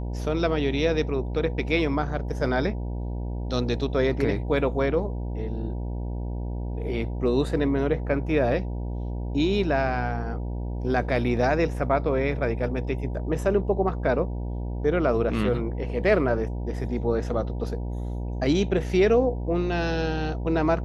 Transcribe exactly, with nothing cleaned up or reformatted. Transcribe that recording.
son la mayoría de productores pequeños, más artesanales, donde tú todavía okay. tienes cuero, cuero, el, eh, producen en menores cantidades y la, la calidad del zapato es radicalmente distinta. Me sale un poco más caro, pero la duración mm. es eterna de, de ese tipo de zapatos. Entonces, ahí prefiero una, una marca